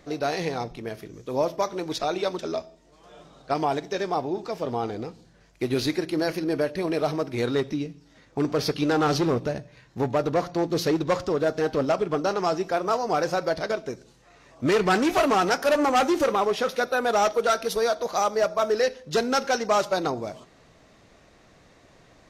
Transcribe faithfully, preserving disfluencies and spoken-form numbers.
वालिदाएं हैं आपकी महफिल में। तो गौस पाक ने बुछा लिया मुसल्ला, कहा मालिक तेरे महबूब का फरमान है ना कि जो जिक्र की महफिल में बैठे उन्हें रहमत घेर लेती है, उन पर सकीना नाजिल होता है। वो बदबख्त हो तो सईद बख्त हो जाते हैं। तो अल्लाह फिर बंदा नमाजी करना, वो हमारे साथ बैठा करते थे, मेहरबानी फरमाना, करम नवाजी फरमा। वो शख्स कहता है मैं रात को जाके सोया तो ख्वाब में अब्बा मिले, जन्नत का लिबास पहना हुआ है।